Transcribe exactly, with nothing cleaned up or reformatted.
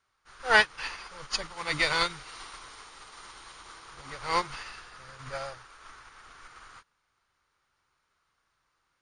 Alright, I'll check it when I get home. When I get home. And, uh,